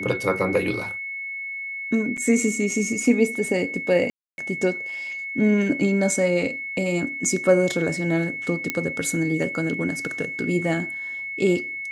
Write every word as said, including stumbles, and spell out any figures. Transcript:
siempre tratan de ayudar. Mm, Sí, sí, sí, sí, sí, sí, viste ese tipo de actitud. Mm, y no sé eh, si puedes relacionar tu tipo de personalidad con algún aspecto de tu vida. Y